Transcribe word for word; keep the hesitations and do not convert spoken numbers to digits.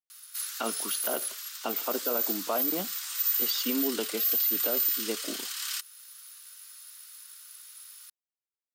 Al costat, el far que l'acompanya és símbol d'aquesta ciutat i de Cuba.